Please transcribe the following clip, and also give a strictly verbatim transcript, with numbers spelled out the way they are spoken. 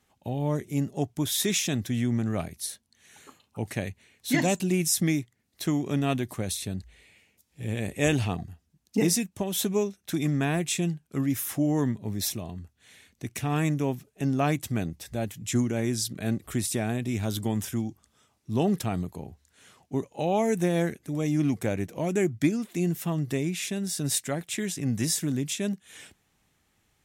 are in opposition to human rights. Okay, so yes. that leads me to another question. Uh, Elham, yes. is it possible to imagine a reform of Islam, the kind of enlightenment that Judaism and Christianity has gone through long time ago? Or are there, the way you look at it, are there built-in foundations and structures in this religion